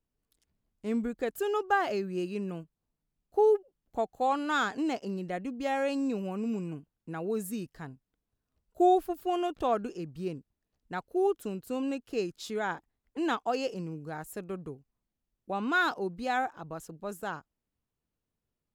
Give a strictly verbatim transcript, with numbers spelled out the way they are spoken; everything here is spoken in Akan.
Mmirikatu no baa awiei no, kuw kɔkɔɔ no a na enyidado biara nni ho no mu no na wozii kan. Kuw fufuw no tɔɔ do abien, na kuw tuntum no kaa akyiri a na ɔyɛ animguase dodo. Wɔmaa obiara abɔsobɔdze a